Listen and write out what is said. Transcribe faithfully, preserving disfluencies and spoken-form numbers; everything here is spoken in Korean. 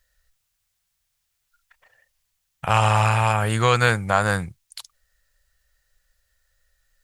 아, 이거는 나는